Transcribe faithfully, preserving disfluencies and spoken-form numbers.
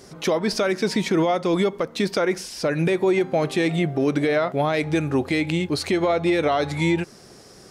चौबीस तारीख से इसकी शुरुआत होगी और पच्चीस तारीख संडे को ये पहुंचेगी बोध गया, वहाँ एक दिन रुकेगी। उसके बाद ये राजगीर